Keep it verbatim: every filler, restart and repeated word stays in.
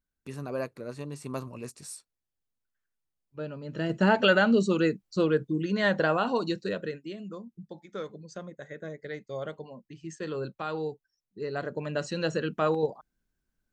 empiezan a haber aclaraciones y más molestias. Bueno, mientras estás aclarando sobre, sobre tu línea de trabajo, yo estoy aprendiendo un poquito de cómo usar mi tarjeta de crédito. Ahora, como dijiste, lo del pago, eh, la recomendación de hacer el pago